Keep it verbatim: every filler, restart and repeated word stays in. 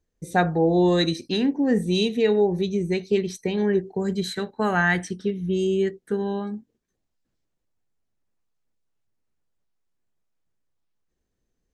sabores. Inclusive, eu ouvi dizer que eles têm um licor de chocolate, que Vitor.